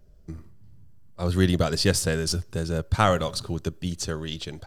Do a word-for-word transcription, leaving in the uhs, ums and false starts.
I was reading about this yesterday. There's a there's a paradox called the beta region